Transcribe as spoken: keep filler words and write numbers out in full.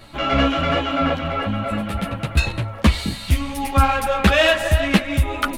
You are the best thing